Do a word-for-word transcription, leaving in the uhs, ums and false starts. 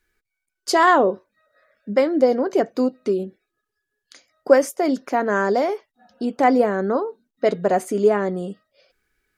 Ciao, benvenuti a tutti. Questo è il canale Italiano per Brasiliani.